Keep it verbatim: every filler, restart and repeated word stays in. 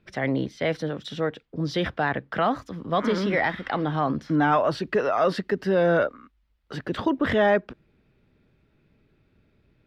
daar niet. Ze heeft een soort, een soort onzichtbare kracht. Wat is hier eigenlijk aan de hand? Nou, als ik, als ik, het, uh, als ik het goed begrijp...